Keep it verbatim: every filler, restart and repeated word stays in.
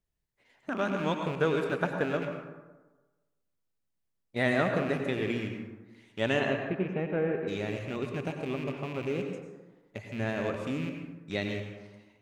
إحنا بعد الموقف ده وقفنا تحت اللمبة. يعني اه كان ضحك غريب. يعني انا افتكر ساعتها، يعني احنا وقفنا تحت اللمبه الحمراء ديت، احنا واقفين يعني.